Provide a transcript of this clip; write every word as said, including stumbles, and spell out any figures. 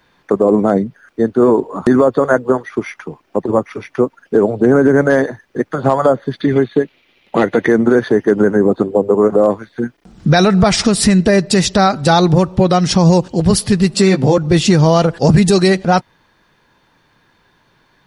তো দল নাই, কিন্তু নির্বাচন একদম সুষ্ঠু, শতভাগ সুষ্ঠু। এবং যেখানে যেখানে একটু ঝামেলার সৃষ্টি হয়েছে কয়েকটা কেন্দ্রে, সেই কেন্দ্রে নির্বাচন বন্ধ করে দেওয়া হয়েছে। ব্যালট বাক্স ছিনতাইয়ের চেষ্টা, জাল ভোট প্রদান সহ উপস্থিতির চেয়ে ভোট বেশি হওয়ার অভিযোগে